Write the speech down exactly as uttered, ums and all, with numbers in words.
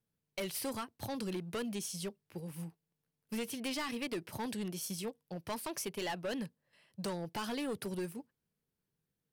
Elle saura prendre les bonnes décisions pour vous. Vous est-il déjà arrivé de prendre une décision en pensant que c'était la bonne, d'en parler autour de vous